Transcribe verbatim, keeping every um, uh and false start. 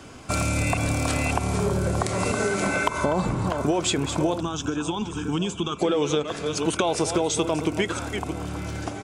О, в общем, вот наш горизонт. Вниз туда Коля уже спускался, сказал, что там тупик.